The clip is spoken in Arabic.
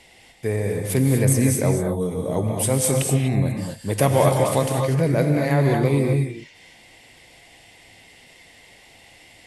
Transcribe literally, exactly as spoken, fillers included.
آه، فيلم لذيذ او او مسلسل تكون متابعه اخر فتره كده، لان انا قاعد والله.